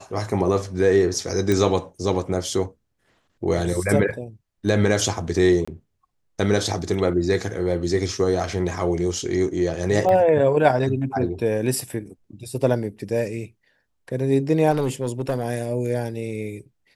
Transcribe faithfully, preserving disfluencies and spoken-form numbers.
الواحد كان موضوع في ابتدائي، بس في اعدادي ظبط ظبط نفسه. ويعني ولم بالظبط يعني. لم نفسه حبتين. لم نفسه حبتين بقى بيذاكر بقى بيذاكر شويه عشان يحاول يوصل يعني والله أولى إعدادي دي كنت حاجه. لسه في كنت لسه طالع من ابتدائي. كانت الدنيا يعني مش مظبوطة معايا أوي يعني.